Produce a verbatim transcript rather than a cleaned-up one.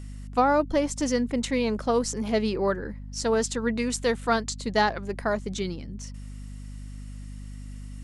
Varro placed his infantry in close and heavy order, so as to reduce their front to that of the Carthaginians.